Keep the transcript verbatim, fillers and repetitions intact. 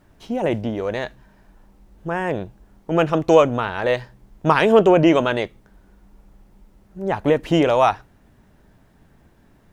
ที่อะไรดีวะเนี่ยแม่งมันทำตัวหมาเลยหมาที่ทำตัวดีกว่ามันอีกอยากเรียกพี่แล้วอ่ะ